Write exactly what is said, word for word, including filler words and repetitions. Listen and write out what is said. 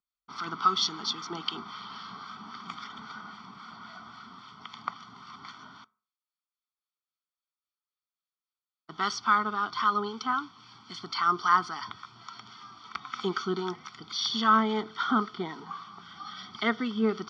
for the potion that she was making. The best part about Halloween Town is the town plaza, including the giant pumpkin. Every year the